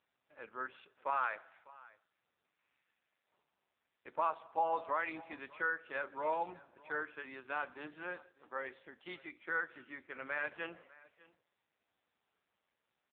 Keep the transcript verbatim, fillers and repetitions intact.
at verse five. The Apostle Paul is writing to the church at Rome, the church that he has not visited, a very strategic church, as you can imagine.